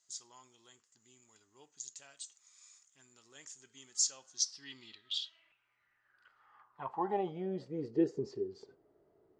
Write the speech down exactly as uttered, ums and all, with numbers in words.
along the length of the beam where the rope is attached, and the length of the beam itself is three meters. Now if we're going to use these distances